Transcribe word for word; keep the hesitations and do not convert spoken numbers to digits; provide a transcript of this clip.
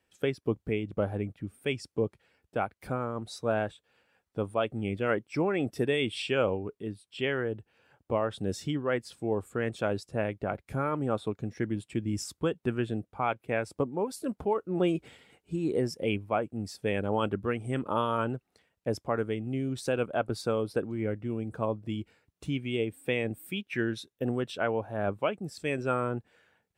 Facebook page by heading to facebook.com slash the Viking Age. All right, joining today's show is Jared Barsness. He writes for franchise tag dot com. He also contributes to the Split Division podcast, but most importantly, he is a Vikings fan. I wanted to bring him on as part of a new set of episodes that we are doing called the T V A Fan Features, in which I will have Vikings fans on